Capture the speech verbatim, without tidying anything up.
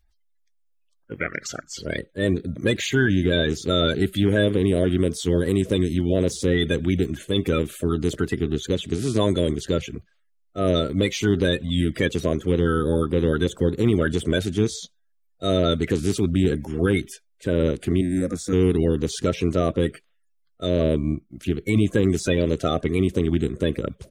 If that makes sense. Right. And make sure you guys, uh, if you have any arguments or anything that you want to say that we didn't think of for this particular discussion, because this is an ongoing discussion, uh, make sure that you catch us on Twitter or go to our Discord, anywhere, just message us, uh, because this would be a great uh, community episode or discussion topic. Um, if you have anything to say on the topic, anything that we didn't think of,